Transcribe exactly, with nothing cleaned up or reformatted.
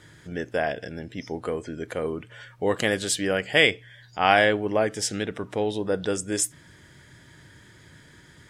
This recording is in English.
submit that and then people go through the code? Or can it just be like, hey, I would like to submit a proposal that does this?